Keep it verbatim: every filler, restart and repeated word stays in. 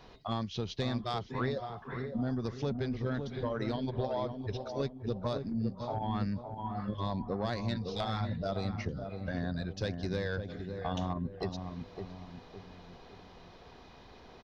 Um, so stand by for it. Remember, the Flip Insurance is already on the blog. Just click the button on um, the right-hand side about insurance, and it'll take you there. Um, it's